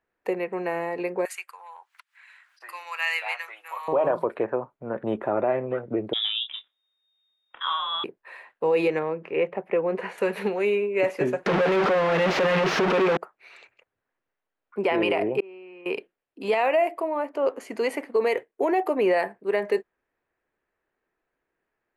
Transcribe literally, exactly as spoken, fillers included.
tener una lengua así como, sí, como la de Venom. No. Fuera, porque eso, no, ni cabrá en dentro. Oye, no, que estas preguntas son muy graciosas. Te ponen como en escenario súper loco. Ya, sí. Mira, eh, y ahora es como esto, si tuvieses que comer una comida durante